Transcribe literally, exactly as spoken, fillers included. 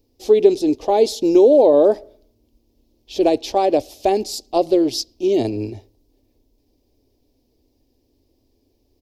freedoms in Christ, nor should I try to fence others in.